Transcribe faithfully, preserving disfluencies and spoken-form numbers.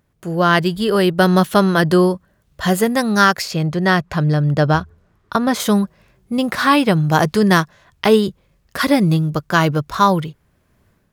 ꯄꯨꯋꯥꯔꯤꯒꯤ ꯑꯣꯏꯕ ꯃꯐꯝ ꯑꯗꯨ ꯐꯖꯅ ꯉꯥꯛꯁꯦꯟꯗꯨꯅ ꯊꯝꯂꯝꯗꯕ ꯑꯃꯁꯨꯡ ꯅꯤꯡꯈꯥꯏꯔꯝꯕ ꯑꯗꯨꯅ ꯑꯩ ꯈꯔ ꯅꯤꯡꯕ ꯀꯥꯏꯕ ꯐꯥꯎꯔꯤ ꯫